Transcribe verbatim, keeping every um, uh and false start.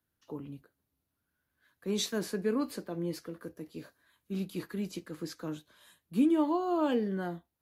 школьник. Конечно, соберутся там несколько таких великих критиков и скажут: гениально!